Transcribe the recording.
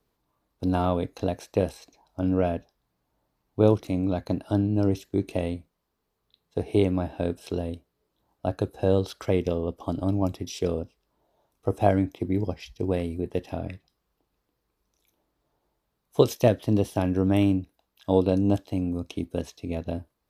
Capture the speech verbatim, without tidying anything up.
but now it collects dust, unread, wilting like an unnourished bouquet. So here my hopes lay, like a pearl's cradle upon unwanted shores, preparing to be washed away with the tide. Footsteps in the sand remain, all that nothing will keep us together,